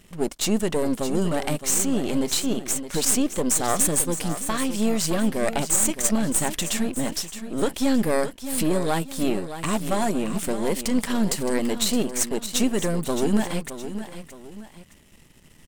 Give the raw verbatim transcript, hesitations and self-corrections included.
with Juvederm Voluma X C in the cheeks perceive themselves as looking five years younger at six months after treatment. Look younger, feel like you. Add volume for lift and contour in the cheeks with Juvederm Voluma X C.